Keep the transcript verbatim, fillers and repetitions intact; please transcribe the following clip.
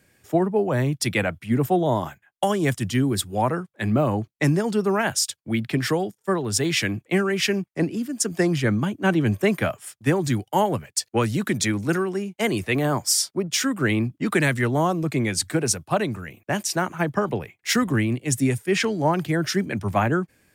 Affordable way to get a beautiful lawn. All you have to do is water and mow, and they'll do the rest. Weed control, fertilization, aeration, and even some things you might not even think of. They'll do all of it, while you can do literally anything else. With TruGreen, you can have your lawn looking as good as a putting green. That's not hyperbole. TruGreen is the official lawn care treatment provider